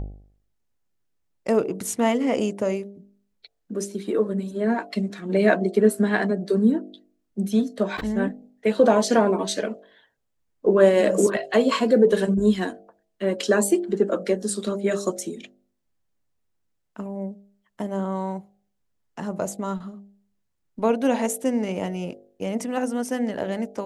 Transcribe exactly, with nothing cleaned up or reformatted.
أو- بتسمعي لها ايه طيب؟ بصي، في أغنية كانت عاملاها قبل كده اسمها أنا الدنيا، دي تحفة، امم. تاخد عشرة على عشرة. و... لا اسم. وأي حاجة بتغنيها آه، كلاسيك، بتبقى بجد صوتها فيها خطير. او انا هبقى اسمعها. برضو لاحظت ان يعني يعني انت ملاحظة مثلا ان الاغاني